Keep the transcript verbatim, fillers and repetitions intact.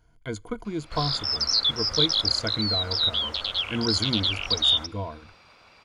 As quickly as possible, he replaced his second dial cover and resumed his place on guard.